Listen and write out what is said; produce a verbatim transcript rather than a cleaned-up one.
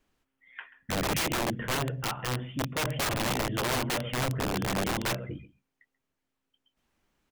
Le G vingt-treize a ainsi confirmé les orientations que nous avions apprises.